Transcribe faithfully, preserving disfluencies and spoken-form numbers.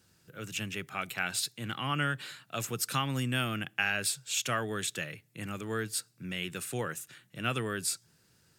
of the Gen J podcast in honor of what's commonly known as Star Wars Day. In other words, May the fourth. In other words,